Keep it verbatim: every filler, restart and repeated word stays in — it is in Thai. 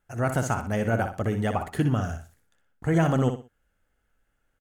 รัฐศาสตร์ในระดับปริญญาบัตรขึ้นมาพระยามนุษย์